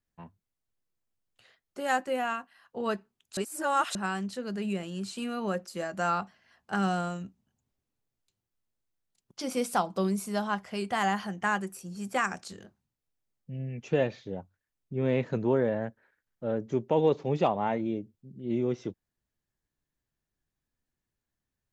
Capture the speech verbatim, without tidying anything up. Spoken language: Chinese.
嗯对呀，对呀，我这次我喜欢这个的原因是因为我觉得，嗯、这些小东西的话可以带来很大的情绪价值。嗯，确实，因为很多人，呃，就包括从小嘛，也也有喜。